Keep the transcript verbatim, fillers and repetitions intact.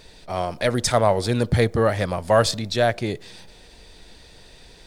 Um, every time I was in the paper, I had my varsity jacket.